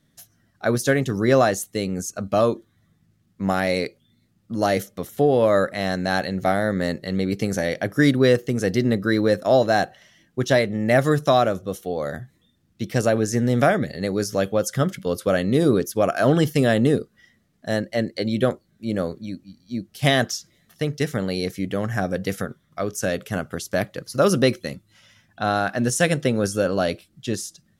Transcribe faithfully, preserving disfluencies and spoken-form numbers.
I was starting to realize things about my life before and that environment, and maybe things I agreed with, things I didn't agree with, all of that, which I had never thought of before because I was in the environment and it was like what's comfortable. It's what I knew. It's what the only thing I knew. And and and you don't, you know, you you can't think differently if you don't have a different outside kind of perspective. So that was a big thing. Uh, and the second thing was that like just